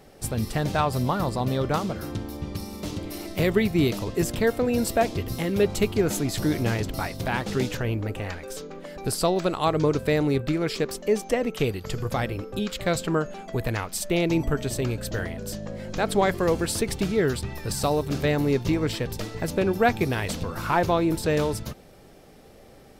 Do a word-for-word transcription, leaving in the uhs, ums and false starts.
than ten thousand miles on the odometer. Every vehicle is carefully inspected and meticulously scrutinized by factory-trained mechanics. The Sullivan Automotive family of dealerships is dedicated to providing each customer with an outstanding purchasing experience. That's why for over sixty years, the Sullivan family of dealerships has been recognized for high volume sales